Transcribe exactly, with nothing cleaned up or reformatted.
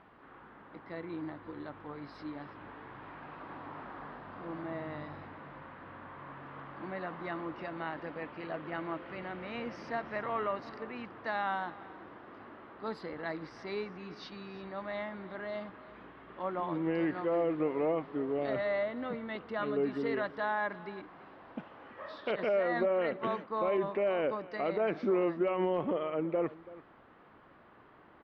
È carina quella poesia, come, come l'abbiamo chiamata, perché l'abbiamo appena messa, però l'ho scritta, cos'era, il sedici novembre o l'otto? Non mi ricordo no? proprio, guarda. Eh, noi mettiamo di sera tardi, c'è sempre eh, beh, poco, poco tempo. Adesso dobbiamo andare